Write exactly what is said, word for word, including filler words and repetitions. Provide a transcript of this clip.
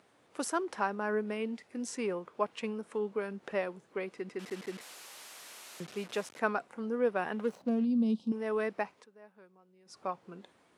For some time I remained concealed, watching the full-grown pair with great intent. They'd just come up from the river, and were slowly making their way back to their home on the escarpment.